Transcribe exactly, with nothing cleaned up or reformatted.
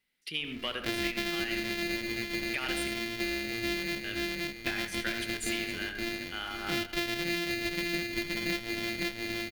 team, but at the same time, gotta see the backstretch of the season. Uh,